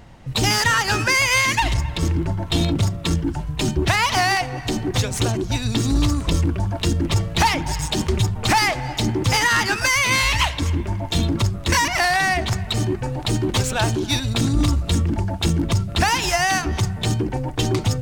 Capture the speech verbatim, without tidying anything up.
Can I a man? Hey, hey, just like you. Hey, hey, and I a man? Hey, hey, just like you. Hey, yeah.